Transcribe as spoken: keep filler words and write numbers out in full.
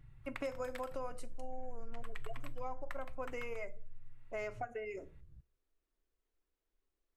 que pegou e botou, tipo, no dentro do álcool pra poder é, fazer